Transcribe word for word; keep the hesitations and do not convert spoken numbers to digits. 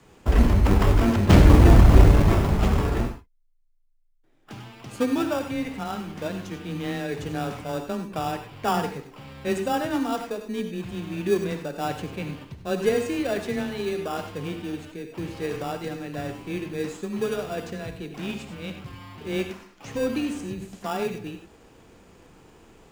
सुम्बुल आकिर खान बन चुकी हैं अर्चना गौतम का टारगेट। इस बारे में हम आपको अपनी बीती वीडियो में बता चुके हैं और जैसे ही अर्चना ने ये बात कही थी उसके कुछ देर बाद ही हमें लाइव फीड में सुम्बुल और अर्चना के बीच में एक छोटी सी फाइट भी